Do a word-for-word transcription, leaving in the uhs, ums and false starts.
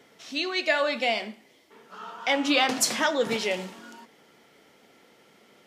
Here we go again. M G M Television.